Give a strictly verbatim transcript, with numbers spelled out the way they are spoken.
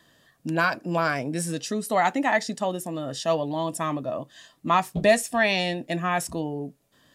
I'm not lying. This is a true story. I think I actually told this on the show a long time ago. My best friend in high school